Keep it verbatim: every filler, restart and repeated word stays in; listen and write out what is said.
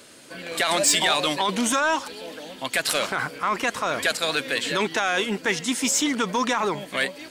quarante-six gardons. En douze heures? En quatre heures. En quatre heures. quatre heures de pêche. Donc tu as une pêche difficile de beaux gardons. Oui.